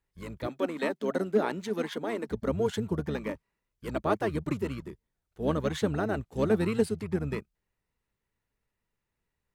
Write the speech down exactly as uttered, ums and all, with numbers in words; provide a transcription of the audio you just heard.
என் கம்பெனில தொடர்ந்து அஞ்சு வருஷமா எனக்கு ப்ரமோஷன் கொடுக்கலங்க. என்ன பாத்தா எப்படி தெரியுது? போன வருஷம்லாம் நான் கொலவெறில சுத்திட்டு இருந்தேன்.